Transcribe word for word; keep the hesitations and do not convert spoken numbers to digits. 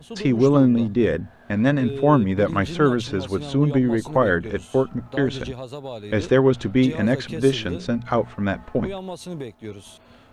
He willingly did, and then informed me that my services would soon be required at Fort McPherson, as there was to be an expedition sent out from that point.